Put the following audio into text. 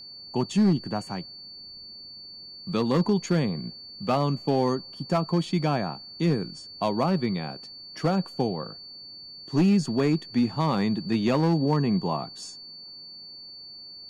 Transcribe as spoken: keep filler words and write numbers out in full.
ご注意ください。The local train bound for Kitakoshigaya is arriving at track four. Please wait behind the yellow warning blocks.